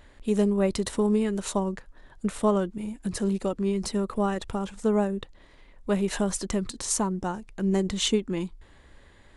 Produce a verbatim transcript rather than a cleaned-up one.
He then waited for me in the fog, and followed me until he got me into a quiet part of the road, where he first attempted to sandbag and then to shoot me.